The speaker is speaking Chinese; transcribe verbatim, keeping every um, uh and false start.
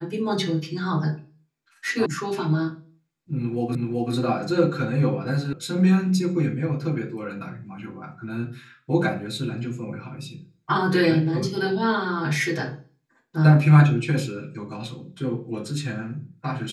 乒乓球挺好的，是有说法吗？嗯，我不我不知道，这可能有吧，但是身边几乎也没有特别多人打乒乓球吧，可能我感觉是篮球氛围好一些。啊，对，篮球，篮球的话是的，嗯。但乒乓球确实有高手，就我之前大学。